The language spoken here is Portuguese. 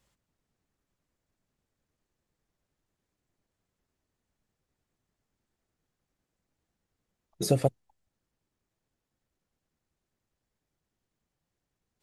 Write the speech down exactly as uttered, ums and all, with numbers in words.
A pessoa fala,